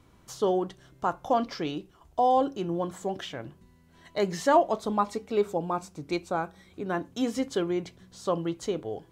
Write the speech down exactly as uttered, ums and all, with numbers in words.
sold per country all in one function. Excel automatically formats the data in an easy-to-read summary table.